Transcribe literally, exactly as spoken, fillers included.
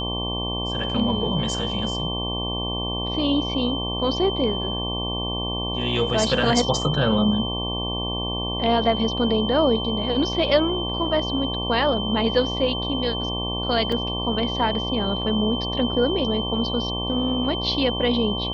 Será que é uma boa mensagem assim? Sim, sim, com certeza. E aí eu vou Eu acho esperar que a ela, res- resposta dela, né? ela deve responder ainda hoje, né? Eu não sei, eu não converso muito com ela, mas eu sei que meus colegas que conversaram, assim, ela foi muito tranquila mesmo. É como se fosse uma tia pra gente.